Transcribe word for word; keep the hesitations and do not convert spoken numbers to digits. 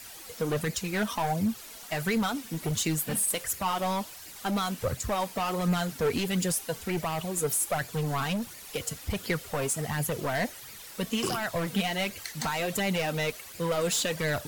delivered to your home every month. You can choose the six bottle a month or twelve bottle a month, or even just the three bottles of sparkling wine. Get to pick your poison, as it were. But these are organic, biodynamic, low sugar,